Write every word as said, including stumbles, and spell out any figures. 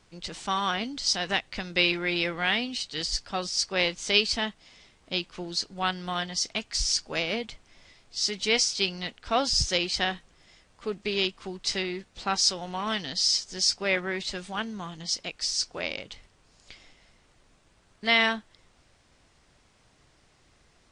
to find, so that can be rearranged as cos squared theta equals one minus x squared, suggesting that cos theta could be equal to plus or minus the square root of one minus x squared. Now,